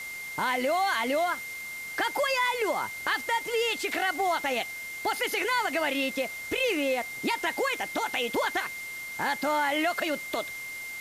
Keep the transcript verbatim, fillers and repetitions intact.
Алло, алло. Какое алло? Автоответчик работает. После сигнала говорите: привет, я такой-то, то-то и то-то. А то алёкают тут.